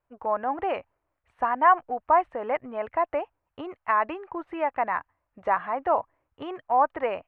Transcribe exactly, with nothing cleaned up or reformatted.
ᱜᱚᱱᱚᱝ ᱨᱮ ᱥᱟᱱᱟᱢ ᱩᱯᱟᱹᱭ ᱥᱮᱞᱮᱫ ᱧᱮᱞ ᱠᱟᱛᱮ ᱤᱧ ᱟᱹᱰᱤᱧ ᱠᱩᱥᱤ ᱟᱠᱟᱱᱟ, ᱡᱟᱦᱟᱸᱭ ᱫᱚ ᱤᱧ ᱚᱛ ᱨᱮ